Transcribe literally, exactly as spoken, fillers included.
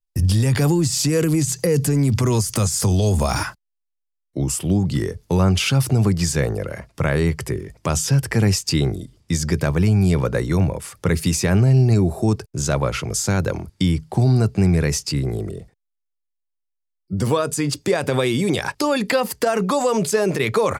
Для кого сервис – это не просто слово. Услуги ландшафтного дизайнера, проекты, посадка растений, изготовление водоемов, профессиональный уход за вашим садом и комнатными растениями. двадцать пятого июня только в торговом центре Кор